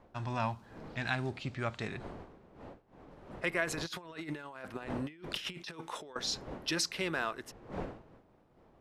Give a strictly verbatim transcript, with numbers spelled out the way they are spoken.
down below, and I will keep you updated. Hey guys, I just want to let you know I have my new keto course just came out. It's